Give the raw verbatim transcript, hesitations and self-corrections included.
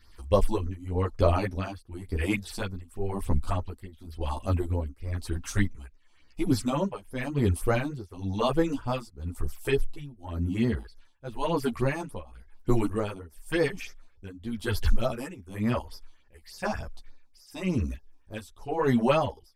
of Buffalo, New York, died last week at age seventy-four from complications while undergoing cancer treatment. He was known by family and friends as a loving husband for fifty-one years, as well as a grandfather who would rather fish than do just about anything else, except sing, as Corey Wells,